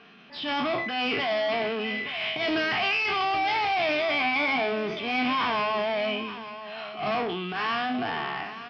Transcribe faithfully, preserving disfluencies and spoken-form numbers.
Trouble, baby, and my evil ways can't hide. Oh my, my.